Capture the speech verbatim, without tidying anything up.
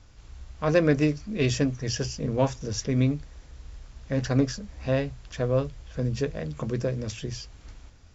Other mediation cases involved the slimming electronics hair travel furniture and computer industries